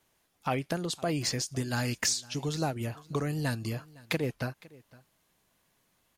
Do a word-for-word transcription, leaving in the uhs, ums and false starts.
Habita en los países de la ex Yugoslavia, Groenlandia, Creta.